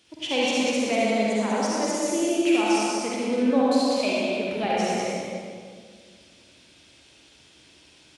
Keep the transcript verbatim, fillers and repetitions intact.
Chasing to Benjamin's house, I sincerely trust that he will not take your place.